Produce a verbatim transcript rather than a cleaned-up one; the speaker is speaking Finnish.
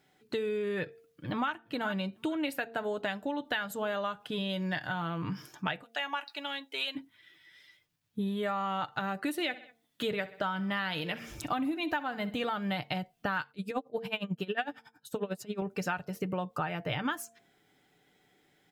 markkinoinnin tunnistettavuuteen, kuluttajansuojalakiin, ähm, vaikuttajamarkkinointiin. Ja äh, kysyjä kirjoittaa näin. On hyvin tavallinen tilanne, että joku henkilö, suluissa julkisartisti, bloggaaja, T M S,